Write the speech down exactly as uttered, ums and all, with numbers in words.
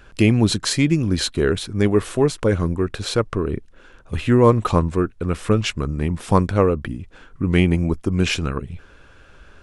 Game was exceedingly scarce, and they were forced by hunger to separate, a Huron convert and a Frenchman named Fontarabie remaining with the missionary.